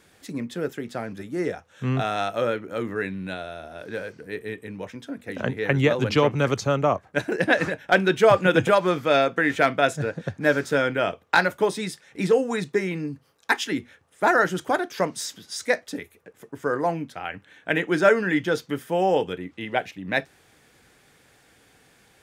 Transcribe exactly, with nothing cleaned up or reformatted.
Seeing him two or three times a year mm. uh, over in uh, in Washington, occasionally and, here. And yet well, the job Trump... never turned up. and the job, no, the job of uh, British ambassador never turned up. And of course, he's he's always been actually. Farage was quite a Trump skeptic for, for a long time, and it was only just before that he, he actually met.